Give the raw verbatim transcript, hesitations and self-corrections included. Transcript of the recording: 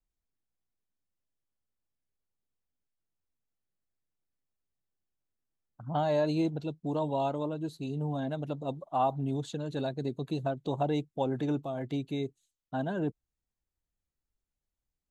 हाँ यार, ये मतलब पूरा वार वाला जो सीन हुआ है ना, मतलब अब आप न्यूज चैनल चला के देखो कि हर तो हर एक पॉलिटिकल पार्टी के, है ना,